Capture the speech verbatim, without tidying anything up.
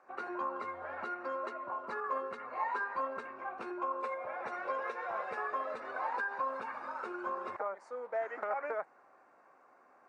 Soon, baby, coming.